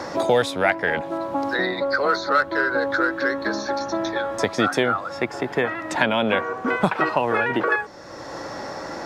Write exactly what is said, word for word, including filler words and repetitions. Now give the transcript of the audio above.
Course record. The course record at Crow Creek is sixty-two. sixty-two? sixty-two. ten under. Alrighty.